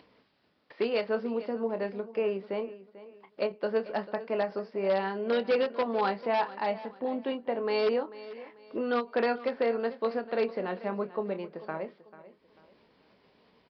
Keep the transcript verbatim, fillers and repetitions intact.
Sí, eso sí, muchas mujeres lo que dicen. Entonces, hasta que la sociedad no llegue como a ese, a ese punto intermedio, no creo que ser una esposa tradicional sea muy conveniente, ¿sabes?